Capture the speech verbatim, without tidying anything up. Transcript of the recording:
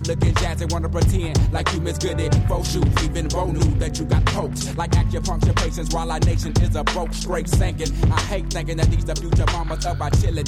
Looking jazzy, wanna pretend like you Miss Goody. Faux shoes, even Bo knew that you got poked. Like acupuncture patients while our nation is a broke, straight sinking. I hate thinking that these the future mamas up by chillin'.